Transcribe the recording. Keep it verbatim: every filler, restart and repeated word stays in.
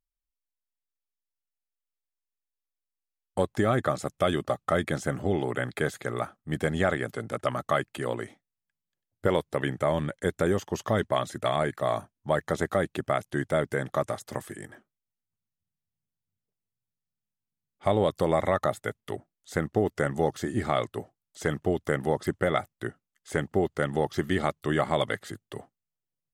Otti aikansa tajuta kaiken sen hulluuden keskellä, miten järjetöntä tämä kaikki oli. Pelottavinta on, että joskus kaipaan sitä aikaa, vaikka se kaikki päättyi täyteen katastrofiin. Haluat olla rakastettu, sen puutteen vuoksi ihailtu, sen puutteen vuoksi pelätty, sen puutteen vuoksi vihattu ja halveksittu.